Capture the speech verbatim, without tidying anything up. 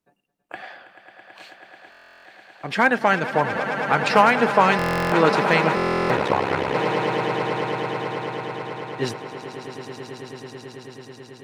I'm trying to find the formula. I'm trying to find the formula to fame. Is